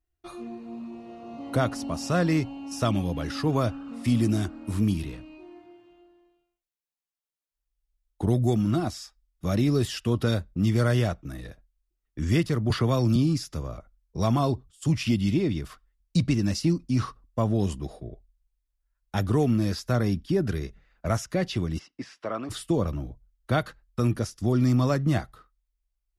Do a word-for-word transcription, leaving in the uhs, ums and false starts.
Как спасали самого большого филина в мире. Кругом нас творилось что-то невероятное. Ветер бушевал неистово, ломал сучья деревьев и переносил их по воздуху. Огромные старые кедры раскачивались из стороны в сторону, как тонкоствольный молодняк.